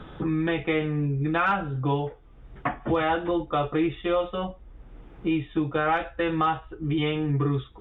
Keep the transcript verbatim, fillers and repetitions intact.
mecenazgo fue algo caprichoso y su carácter más bien brusco.